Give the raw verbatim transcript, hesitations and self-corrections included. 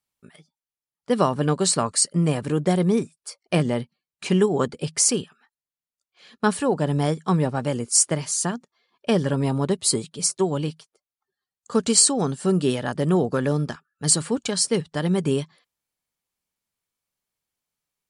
mig. Det var väl något slags neurodermit eller klådexem. Man frågade mig om jag var väldigt stressad eller om jag mådde psykiskt dåligt. Kortison fungerade någorlunda, men så fort jag slutade med det